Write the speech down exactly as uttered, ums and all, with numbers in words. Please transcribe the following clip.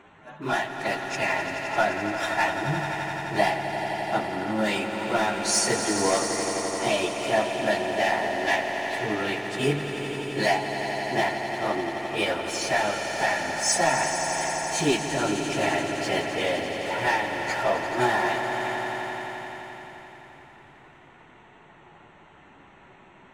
Mặt cả tràn phấn khánhและอำนวยความสะดวกให้กับบรรดานักธุรกิจและนักท่องเที่ยวชาวต่างชาติที่ต้องการจะเดินทางเข้ามา